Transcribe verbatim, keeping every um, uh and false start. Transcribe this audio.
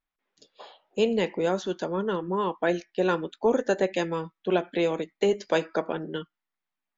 Enne kui asuda vana maapalkelamut korda tegema, tuleb prioriteet paika panna.